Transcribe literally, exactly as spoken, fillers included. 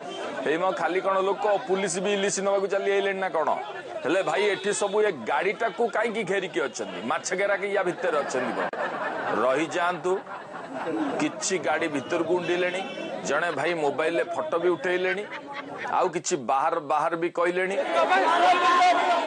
हेम खाली कौन लोक पुलिस भी इलिश नवा चली आइले ना कौन हेले भाई एठी सब ये गाड़ीटा को कहीं घेरिकी अच्छा माछ घेरा के या भितर अच्छा रही जातु किछि गाड़ी भितर को उंडिले जड़े भाई मोबाइल ले फोटो भी उठेले आउ किछि बाहर बाहर भी कहले।